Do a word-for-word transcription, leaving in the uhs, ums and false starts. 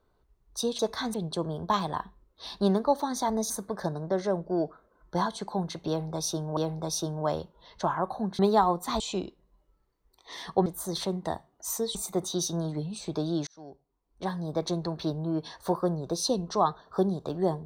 接着看着你就明白了，你能够放下那些不可能的任务，不要去控制别人的行为，别人的行为，转而控制我们要再去我们自身的思绪的提醒你允许的艺术，让你的振动频率符合你的现状和你的愿望。